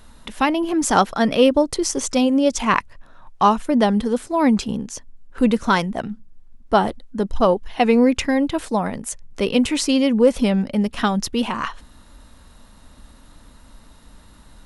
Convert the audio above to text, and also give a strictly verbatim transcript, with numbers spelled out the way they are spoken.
finding himself unable to sustain the attack, offered them to the Florentines, who declined them. But the Pope, having returned to Florence, they interceded with him in the Count's behalf.